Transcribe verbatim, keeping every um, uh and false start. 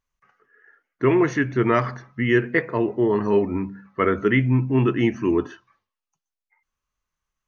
Tongersdeitenacht wie er ek al oanholden foar it riden ûnder ynfloed.